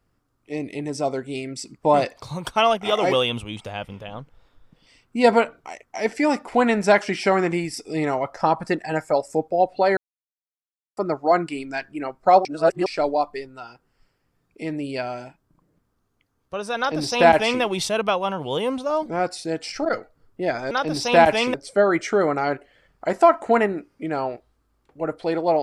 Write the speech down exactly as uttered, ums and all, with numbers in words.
in, in his other games, but kind of like the other I, Williams we used to have in town. Yeah, but I, I feel like Quinnen's actually showing that he's, you know, a competent N F L football player from the run game that, you know, probably doesn't show up in the in the uh But is that not the, the same thing sheet. that we said about Leonard Williams though? That's it's true. Yeah, not the, the same thing. It's very true, and I I thought Quinnen, you know, would have played a little